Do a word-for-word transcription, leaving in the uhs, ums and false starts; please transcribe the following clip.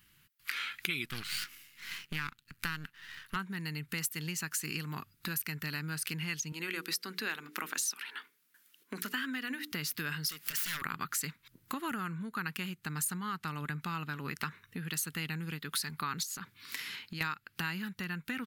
Kiitos. Ja tämän Lantmännenin pestin lisäksi Ilmo työskentelee myöskin Helsingin yliopiston työelämäprofessorina. Mutta tähän meidän yhteistyöhön sitten seuraavaksi. Kovoro on mukana kehittämässä maatalouden palveluita yhdessä teidän yrityksen kanssa. Ja tämä ihan teidän